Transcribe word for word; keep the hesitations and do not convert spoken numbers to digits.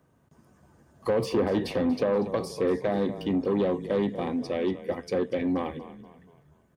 嗰次喺長洲北社街見到有雞蛋仔格仔餅賣